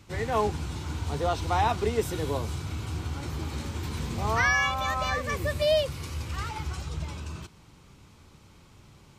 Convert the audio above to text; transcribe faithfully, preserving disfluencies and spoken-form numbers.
Sei não. Mas eu acho que vai abrir esse negócio. Ai, Ai meu Deus, vai subir.